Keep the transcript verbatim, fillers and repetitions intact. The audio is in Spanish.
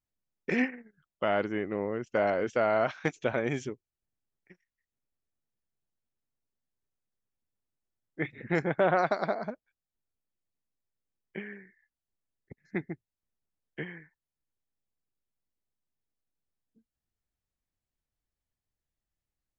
Parce, no, está, está, está eso.